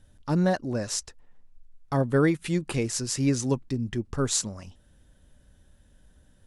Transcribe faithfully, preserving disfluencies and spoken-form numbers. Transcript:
On that list are very few cases he has looked into personally.